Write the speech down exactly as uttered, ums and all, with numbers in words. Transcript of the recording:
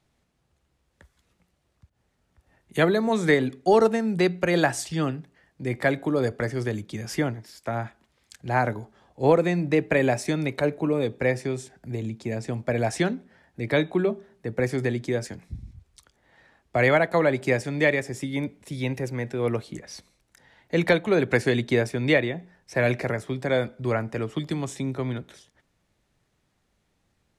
Y hablemos del orden de prelación de cálculo de precios de liquidación. Está largo. Orden de prelación de cálculo de precios de liquidación. Prelación de cálculo de precios de liquidación. Para llevar a cabo la liquidación diaria se siguen siguientes metodologías. El cálculo del precio de liquidación diaria será el que resultará durante los últimos cinco minutos.